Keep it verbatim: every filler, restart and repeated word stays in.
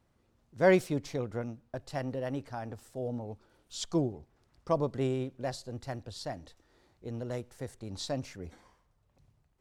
Very few children attended any kind of formal school, probably less than ten percent in the late fifteenth century.